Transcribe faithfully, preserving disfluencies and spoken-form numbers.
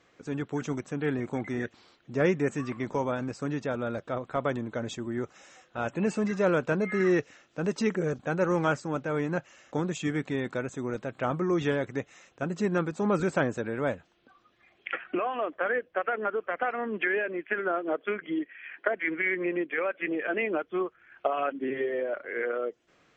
So you push on the central conke Jai Desi Kova and the Sonjala Kabajan Kanashugu. Uh, Tenesonjala, Tanati, Tanachik, Tandarong Sumatawina, Konda Shubiki, Karasugura, Trambulo Jack, Tanachi number so much science, right? No, no, Tata Tataram Joya Nitil Natsuki, Tatin in Joatini, and in Natu, the